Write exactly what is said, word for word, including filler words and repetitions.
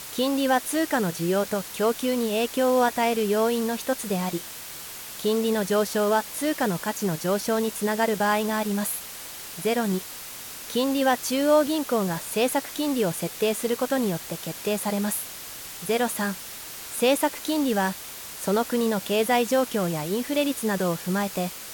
金利は通貨の需要と供給に影響を与える要因の一つであり、金利の上昇は通貨の価値の上昇につながる場合があります。ゼロに、金利は中央銀行が政策金利を設定することによって決定されます。ゼロさん、政策金利はその国の経済状況やインフレ率などを踏まえて